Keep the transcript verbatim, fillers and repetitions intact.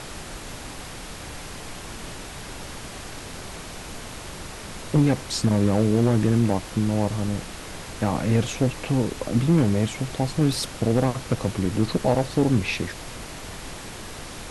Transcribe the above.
O yapmışsın abi ya, o olay benim de aklımda var hani. Ya Airsoft'u bilmiyorum, Airsoft aslında bir spor olarak da kabul ediyor. Çok ara form bir şey.